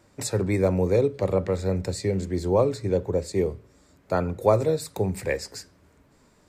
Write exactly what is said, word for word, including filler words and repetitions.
Sol servir de model per representacions visuals i decoració, tant quadres com frescs.